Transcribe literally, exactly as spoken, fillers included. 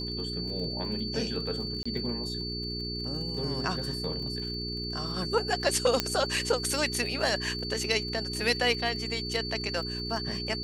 としても、あの、いっかい以上だったらちゃんと聞いてくれますよ。うーん、あ、優しさはありますよ。あー、まあ、なんかそうそうそう、すごいつ今私が言ったの冷たい感じで言っちゃったけど、まあ、はい。やっ